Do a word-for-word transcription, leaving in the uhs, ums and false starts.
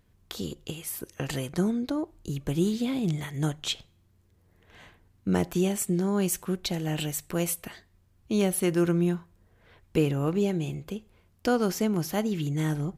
que es redondo y brilla en la noche. Matías no escucha la respuesta. Ya se durmió, pero obviamente todos hemos adivinado